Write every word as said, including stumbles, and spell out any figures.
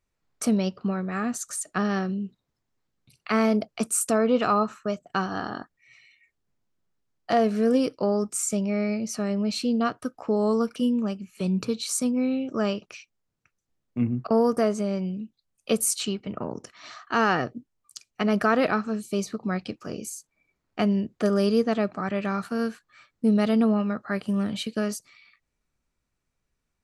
to make more masks. Um, and it started off with uh, a really old Singer sewing machine, not the cool looking like vintage Singer, like mm-hmm. old as in it's cheap and old. Uh, and I got it off of Facebook Marketplace. And the lady that I bought it off of, we met in a Walmart parking lot. And she goes,